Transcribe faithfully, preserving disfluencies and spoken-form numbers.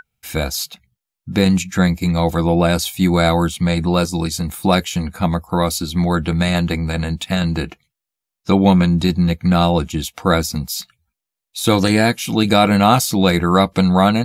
Fest. Binge drinking over the last few hours made Leslie's inflection come across as more demanding than intended. The woman didn't acknowledge his presence. "So they actually got an oscillator up and running?"